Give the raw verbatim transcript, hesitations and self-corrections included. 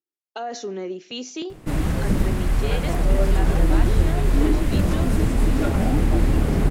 És un edifici entre mitgeres de planta baixa, tres pisos.